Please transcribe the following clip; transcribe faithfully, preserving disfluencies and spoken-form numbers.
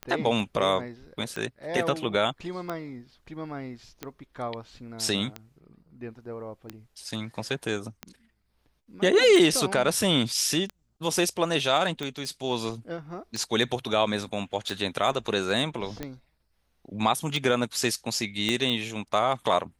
É Tem, bom tem, pra mas conhecer. Tem é tanto o, o lugar. clima mais, o clima mais tropical assim na, Sim, na- dentro da Europa ali. sim, com certeza. E aí Mas é isso, cara. então, Assim, se vocês planejarem, tu e tua esposa, aham, escolher Portugal mesmo como porta de entrada, por exemplo, sim. o máximo de grana que vocês conseguirem juntar, claro.